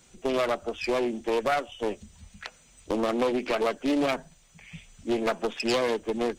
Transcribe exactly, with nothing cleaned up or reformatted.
tenga la posibilidad de integrarse en América Latina y en la posibilidad de tener